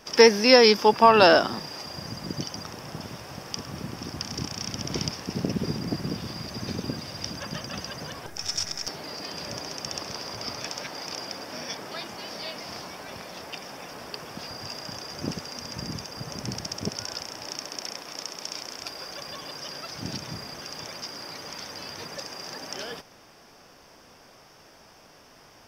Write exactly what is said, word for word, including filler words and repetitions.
Tezia, il faut pas le...